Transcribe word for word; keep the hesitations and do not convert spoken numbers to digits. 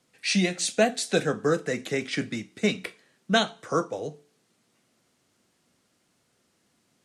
She expects that her birthday cake should be pink, not purple.